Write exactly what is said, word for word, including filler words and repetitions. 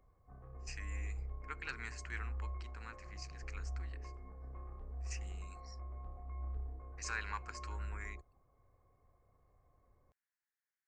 Sí, creo que las mías estuvieron un poquito más difíciles que las tuyas. Sí, esa del mapa estuvo muy...